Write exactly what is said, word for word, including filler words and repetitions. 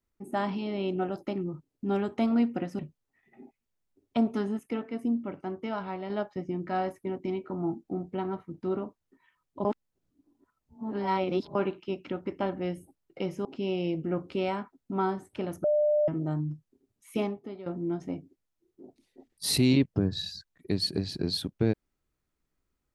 mensaje de no lo tengo, no lo tengo y por eso. Entonces creo que es importante bajarle a la obsesión cada vez que uno tiene como un plan a futuro o la herencia, porque creo que tal vez eso que bloquea más que las cosas que están dando. Siento yo, no sé. Sí, pues es, es, es súper